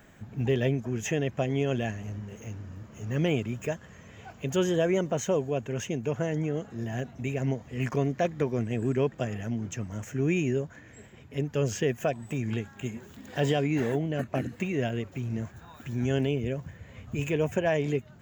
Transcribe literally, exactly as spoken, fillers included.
de la incursión española en, en, en América. Entonces ya habían pasado cuatrocientos años, la, digamos, el contacto con Europa era mucho más fluido, entonces es factible que haya habido una partida de pino piñonero y que los frailes